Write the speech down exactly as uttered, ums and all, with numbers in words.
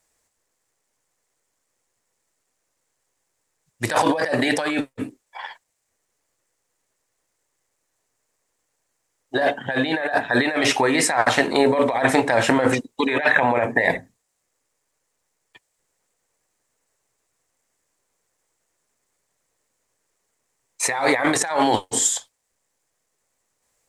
بتاخد وقت قد ايه طيب؟ لا خلينا، لا خلينا مش كويسه، عشان ايه برضو عارف انت، عشان ما فيش دكتور يرخم ولا بتاع. ساعه يا عم، ساعه ونص.